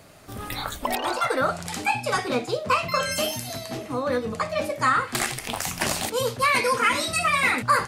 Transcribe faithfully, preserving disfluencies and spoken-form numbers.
마지막으로 스타일주가 그려진 달콤 젤리. 어, 여기 뭐가 들어있을까? 야, 너 강의 있는 사람! 어!